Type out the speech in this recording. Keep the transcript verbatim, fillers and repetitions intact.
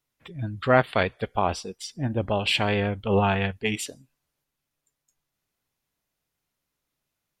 and graphite deposits in the Bolshaya Belaya Basin.